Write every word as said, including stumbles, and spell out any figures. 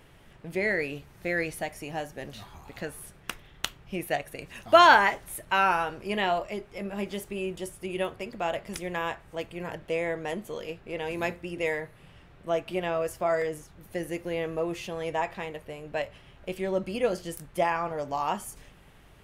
very, very sexy husband oh. because he's sexy. Oh. But, um, you know, it, it might just be just you don't think about it because you're not, like, you're not there mentally. You know, you might be there, like, you know, as far as physically and emotionally, that kind of thing. But if your libido is just down or lost,